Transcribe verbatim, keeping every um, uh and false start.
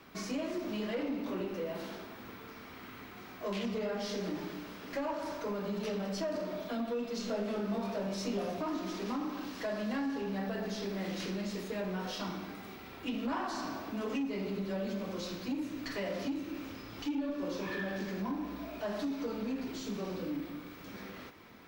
ציין נראה מקולותיה, au bout de un chemin. Car, comme a dit Machado, un poète espagnol mort en exil en France, justement, caminant, il n'y a pas de chemin, le chemin se fait en marchant. Il marche, nourri d'individualisme positif, créatif, qui l'oppose automatiquement à toute conduite subordonnée.